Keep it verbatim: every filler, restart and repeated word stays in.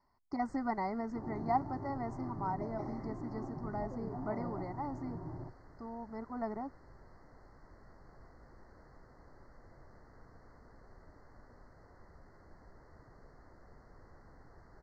कैसे बनाए वैसे फ्रेंड? यार पता है वैसे हमारे अभी जैसे जैसे थोड़ा ऐसे बड़े हो रहे हैं ना ऐसे, तो मेरे को लग रहा है।